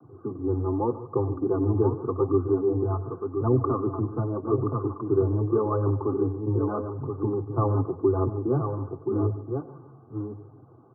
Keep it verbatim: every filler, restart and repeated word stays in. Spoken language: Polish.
śródziemnomorską piramidę zdrowego żywienia, nauka wykluczania produktów, które nie działają korzystnie na całą populację,